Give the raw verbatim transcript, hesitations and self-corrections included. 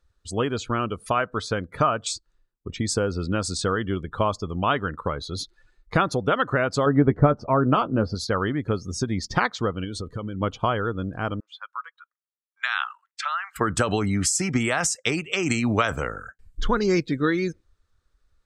latest round of five percent cuts, which he says is necessary due to the cost of the migrant crisis. Council Democrats argue the cuts are not necessary because the city's tax revenues have come in much higher than Adams had predicted. Now, time for W C B S eight eighty weather. twenty-eight degrees.